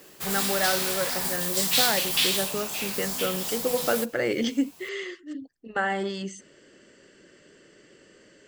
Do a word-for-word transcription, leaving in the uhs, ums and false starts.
O namorado meu vai fazer aniversário, eu já tô assim pensando o que que eu vou fazer pra ele. Mas